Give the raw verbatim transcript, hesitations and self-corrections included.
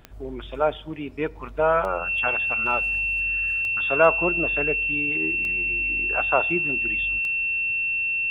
و مەسەلا سووری بێ کووردا چارەسەر ناکە. مەسەلا کورد مەسەلەکی ئەساسی دنجوری سوور